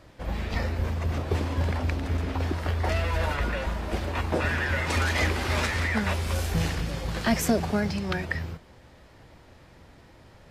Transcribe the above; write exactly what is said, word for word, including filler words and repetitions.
Excellent quarantine work.